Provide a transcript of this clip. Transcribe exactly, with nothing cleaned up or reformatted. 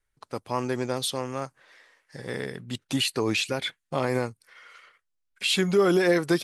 Da pandemiden sonra e, bitti işte o işler. Aynen. Şimdi öyle evde